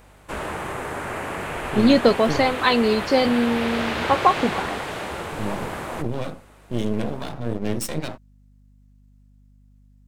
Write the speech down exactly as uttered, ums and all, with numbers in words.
Hình như tôi có xem anh ấy trên TikTok thì phải. Đúng rồi, thì nếu mà bạn thì mình sẽ gặp